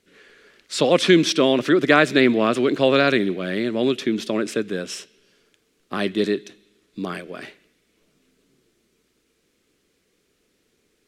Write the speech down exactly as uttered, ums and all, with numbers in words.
Saw a tombstone. I forget what the guy's name was. I wouldn't call it out anyway. And on the tombstone, it said this: I did it my way.